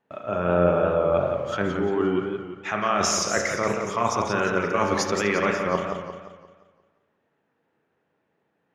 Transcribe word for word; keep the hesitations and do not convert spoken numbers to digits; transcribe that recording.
آه خلينا نقول حماس اكثر، خاصه ان الجرافكس تغير اكثر.